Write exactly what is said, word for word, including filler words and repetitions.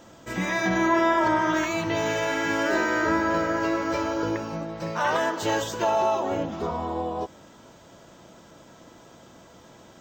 Just going home.